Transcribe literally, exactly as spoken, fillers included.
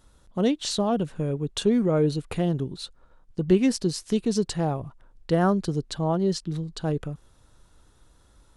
On each side of her were two rows of candles, the biggest as thick as a tower, down to the tiniest little taper.